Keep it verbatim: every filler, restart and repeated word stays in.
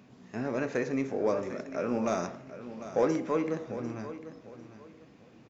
Yeah, but I flex only for a while only. I don't know lah. Poly, poly lah.